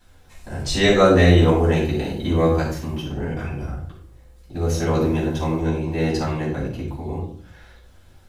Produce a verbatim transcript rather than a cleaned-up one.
지혜가 내 영혼에게 이와 같은 줄을 알라. 이것을 얻으면 정령이 내 장래가 있겠고